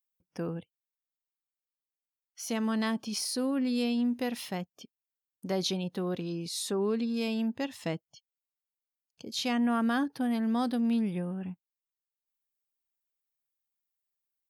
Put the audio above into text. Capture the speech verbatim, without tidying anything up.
Siamo nati soli e imperfetti, dai genitori soli e imperfetti, che ci hanno amato nel modo migliore.